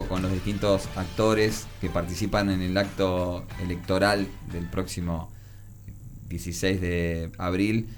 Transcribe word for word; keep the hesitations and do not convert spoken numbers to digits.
con los distintos actores que participan en el acto electoral del próximo dieciséis de abril